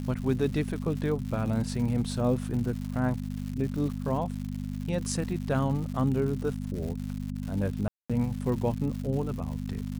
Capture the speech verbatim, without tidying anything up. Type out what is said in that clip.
but with the difficulty of balancing himself in the cramped little craft, he had set it down under the thwart, and at last forgotten all about it.